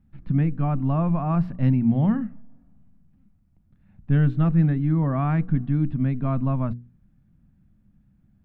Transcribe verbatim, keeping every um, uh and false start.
to make God love us anymore. There is nothing that you or I could do to make God love us.